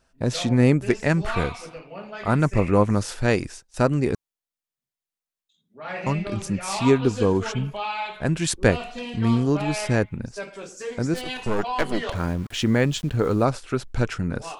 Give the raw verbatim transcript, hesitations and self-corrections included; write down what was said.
As she named the Empress, Anna Pavlovna's face suddenly assumed in sincere devotion and respect mingled with sadness, and this occurred every time she mentioned her illustrious patroness.